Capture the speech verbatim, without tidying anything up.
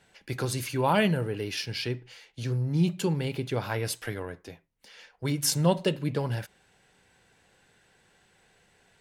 Because if you are in a relationship, you need to make it your highest priority. We, it's not that we don't have